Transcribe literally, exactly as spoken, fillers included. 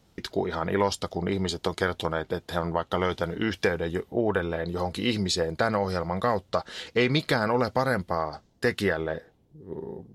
itkuu ihan ilosta, kun ihmiset on kertoneet, että he on vaikka löytänyt yhteyden uudelleen johonkin ihmiseen tämän ohjelman kautta. Ei mikään ole parempaa tekijälle